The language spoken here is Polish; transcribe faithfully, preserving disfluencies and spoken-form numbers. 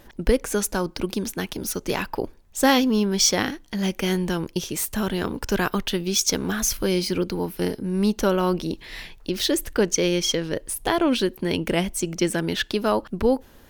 Byk został drugim znakiem zodiaku. Zajmijmy się legendą i historią, która oczywiście ma swoje źródło w mitologii i wszystko dzieje się w starożytnej Grecji, gdzie zamieszkiwał Bóg